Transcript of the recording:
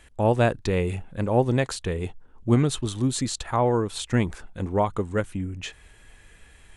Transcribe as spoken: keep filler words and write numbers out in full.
All that day, and all the next day, Wemyss was Lucy's tower of strength and rock of refuge.